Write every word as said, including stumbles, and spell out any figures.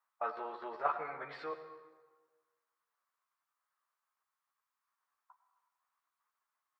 Also so Sachen, wenn ich so...